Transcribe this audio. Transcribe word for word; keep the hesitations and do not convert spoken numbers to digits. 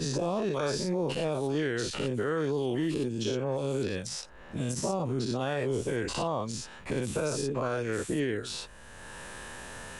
is done by a single cavalier and very little rooted in general evidence, and some who deny it with their tongues confess it by their fears.